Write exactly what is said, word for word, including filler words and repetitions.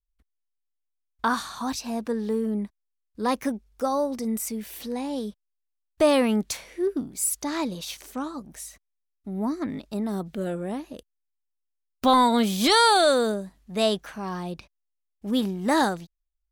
A hot air balloon, like a golden soufflé, bearing two stylish frogs, one in a beret. Bonjour, they cried. We love